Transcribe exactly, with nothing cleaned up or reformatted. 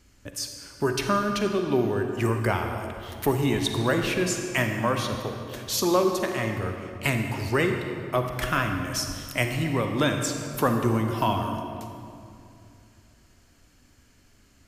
Return to the Lord your God, for he is gracious and merciful, slow to anger, and great of kindness, and he relents from doing harm.